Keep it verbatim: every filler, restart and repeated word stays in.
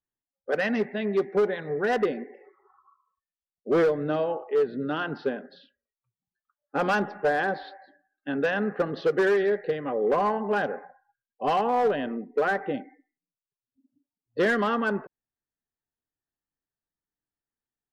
But anything you put in red ink, we'll know is nonsense. A month passed, and then from Siberia came a long letter, all in black ink. Dear Mom and